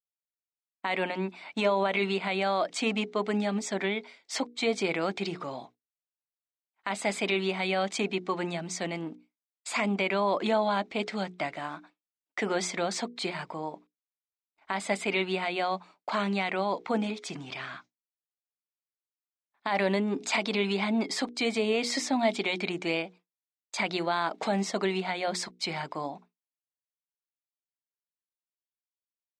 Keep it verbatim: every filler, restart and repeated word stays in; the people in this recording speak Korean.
아론은 여호와를 위하여 제비 뽑은 염소를 속죄제로 드리고 아사셀을 위하여 제비 뽑은 염소는 산대로 여호와 앞에 두었다가 그것으로 속죄하고 아사셀을 위하여 광야로 보낼지니라. 아론은 자기를 위한 속죄제의 수송아지를 드리되 자기와 권속을 위하여 속죄하고